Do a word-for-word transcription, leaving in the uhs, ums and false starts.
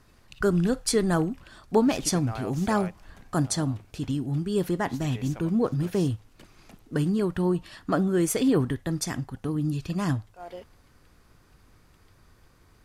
Cơm nước chưa nấu, bố mẹ chồng thì ốm đau, còn chồng thì đi uống bia với bạn bè đến tối muộn mới về. Bấy nhiêu thôi, mọi người sẽ hiểu được tâm trạng của tôi như thế nào.